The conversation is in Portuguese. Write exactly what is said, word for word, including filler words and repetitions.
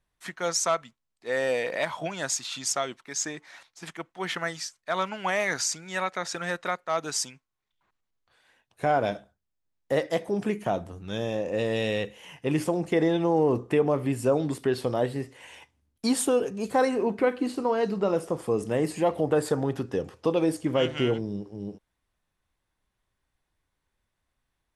fica, sabe, é, é ruim assistir, sabe? Porque você, você fica, poxa, mas ela não é assim e ela tá sendo retratada assim. Cara, é, é complicado, né? É, eles estão querendo ter uma visão dos personagens. Isso, e cara, o pior é que isso não é do The Last of Us, né? Isso já acontece há muito tempo. Toda vez que vai ter Uhum. um, um